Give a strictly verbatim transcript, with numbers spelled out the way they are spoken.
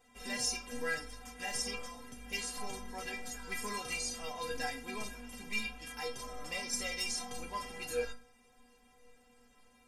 Classic brand, classic, tasteful product. We follow this uh, all the time. We want to be, I may say this, we want to be the